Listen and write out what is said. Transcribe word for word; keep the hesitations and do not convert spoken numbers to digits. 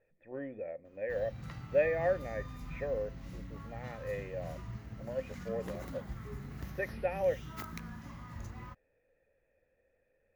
through them, and they are they are nice shirts. This is not a uh, commercial for them, but six dollars.